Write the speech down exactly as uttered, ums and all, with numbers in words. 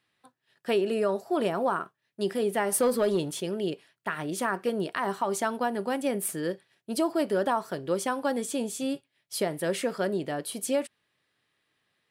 可以利用互联网，你可以在搜索引擎里打一下跟你爱好相关的关键词，你就会得到很多相关的信息，选择适合你的去接触。